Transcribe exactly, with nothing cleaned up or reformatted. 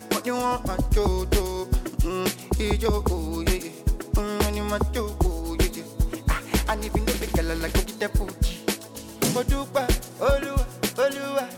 What you want, my Jojo? Mm, yo, oh, yeah, yeah. Mm, you my Jojo, yeah, yeah. Ah, and if you know the girl, I like to get the Fuji. Odupa, Olua, Olua,